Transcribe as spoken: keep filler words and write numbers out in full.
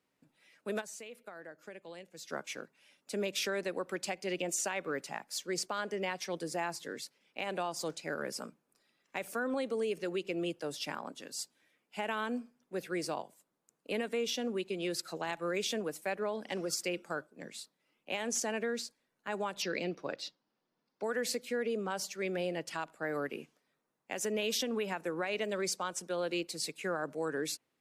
We must safeguard our critical infrastructure to make sure that we're protected against cyber attacks, respond to natural disasters, and also terrorism. I firmly believe that we can meet those challenges head-on with resolve. Innovation, we can use collaboration with federal and with state partners. And, Senators, I want your input. Border security must remain a top priority. As a nation, we have the right and the responsibility to secure our borders,